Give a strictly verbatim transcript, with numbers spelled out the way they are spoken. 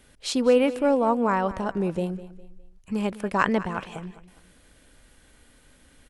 She waited for a long while without moving, and had forgotten about him.